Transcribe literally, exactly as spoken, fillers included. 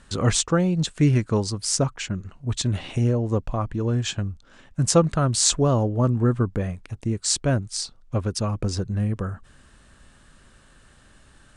are strange vehicles of suction which inhale the population and sometimes swell one riverbank at the expense of its opposite neighbor.